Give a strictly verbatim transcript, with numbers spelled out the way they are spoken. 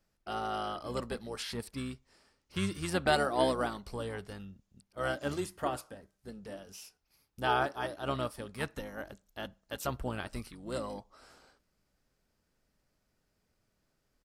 uh, a little bit more shifty. He he's a better all around player than, or at least prospect than Dez. Now I, I, I don't know if he'll get there at, at at some point. I think he will.